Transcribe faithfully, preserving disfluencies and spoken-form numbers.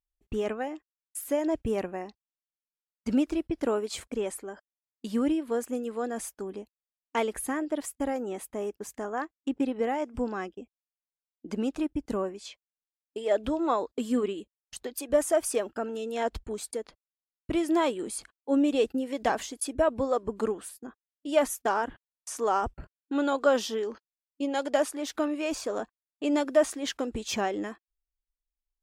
Первая. Сцена первая. Дмитрий Петрович в креслах. Юрий возле него на стуле. Александр в стороне стоит у стола и перебирает бумаги. Дмитрий Петрович. «Я думал, Юрий, что тебя совсем ко мне не отпустят. Признаюсь, умереть, не видавши тебя, было бы грустно. Я стар, слаб, много жил. Иногда слишком весело, иногда слишком печально».